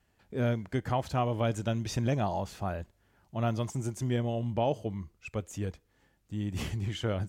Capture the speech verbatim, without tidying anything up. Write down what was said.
äh, gekauft habe, weil sie dann ein bisschen länger ausfallen. Und ansonsten sind sie mir immer um den Bauch rum spaziert, die, die, die Shirts.